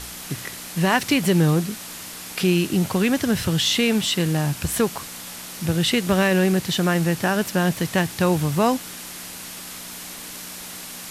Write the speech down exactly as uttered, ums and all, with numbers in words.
ואהבתי את זה מאוד, כי אם קוראים את המפרשים של הפסוק, בראשית ברא אלוהים את השמיים ואת הארץ, והארץ הייתה תוהו ובוהו,